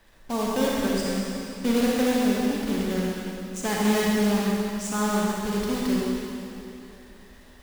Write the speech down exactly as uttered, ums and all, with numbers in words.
Oh, third person. Sat near the silent, contented.